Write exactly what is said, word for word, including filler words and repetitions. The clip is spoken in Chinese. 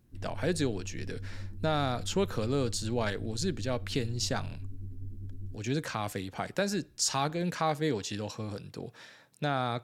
还是只有我觉得。那除了可乐之外，我是比较偏向，我觉得是咖啡派，但是茶跟咖啡我其实都喝很多。那